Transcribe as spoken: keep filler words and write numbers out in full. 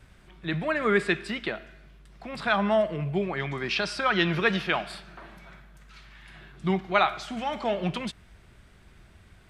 Les bons et les mauvais sceptiques, contrairement aux bons et aux mauvais chasseurs, il y a une vraie différence. Donc voilà, souvent quand on tombe